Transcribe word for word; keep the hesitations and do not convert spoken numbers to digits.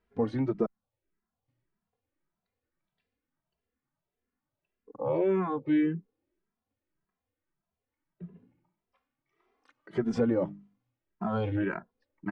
por ciento total. Oh, papi. ¿Qué te salió? A ver, mira.